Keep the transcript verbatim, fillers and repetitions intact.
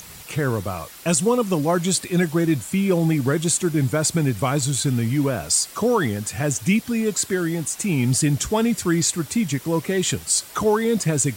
care about. As one of the largest integrated fee-only registered investment advisors in the U S, Corient has deeply experienced teams in twenty-three strategic locations. Corient has